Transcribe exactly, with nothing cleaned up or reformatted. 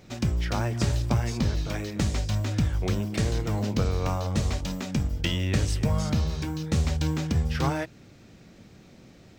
Try to find a place we can all belong. Be as one. Try.